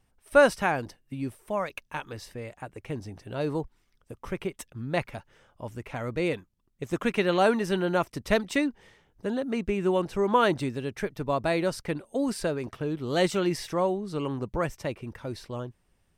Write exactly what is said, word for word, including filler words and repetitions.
First-hand, the euphoric atmosphere at the Kensington Oval, the cricket mecca of the Caribbean. If the cricket alone isn't enough to tempt you, then let me be the one to remind you that a trip to Barbados can also include leisurely strolls along the breathtaking coastline,